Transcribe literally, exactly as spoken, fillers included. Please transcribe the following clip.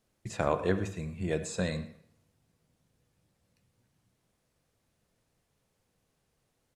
Detail everything he had seen.